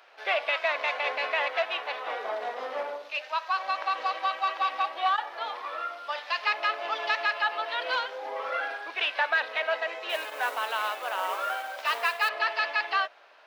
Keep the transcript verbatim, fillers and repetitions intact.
¿Qué, qué, qué, qué, qué, qué, qué, qué dices tú? Que guau, guau, guau, guau, guau, guau, guau, guau, guau, guando. Volca, caca, volca, caca, por los dos. Grita más que no te entiendo una palabra. Caca, caca, caca, caca.